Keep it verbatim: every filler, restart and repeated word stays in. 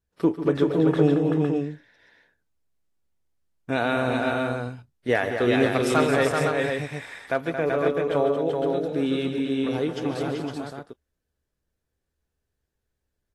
Tuh, baju kurung. Nah, ya itu universal ya. Tapi kalau cowok di di Melayu cuma satu.